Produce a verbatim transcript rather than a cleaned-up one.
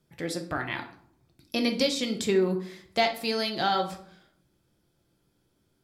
factors of burnout. In addition to that feeling of